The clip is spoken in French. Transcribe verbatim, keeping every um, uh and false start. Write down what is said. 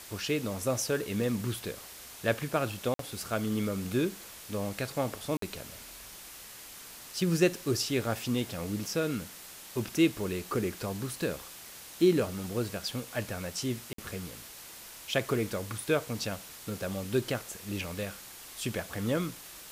cocher dans un seul et même booster. La plupart du temps, ce sera minimum deux dans quatre-vingts pour cent des cas même. Si vous êtes aussi raffiné qu'un Wilson, optez pour les Collector Boosters et leurs nombreuses versions alternatives et premium. Chaque Collector Booster contient notamment deux cartes légendaires Super Premium,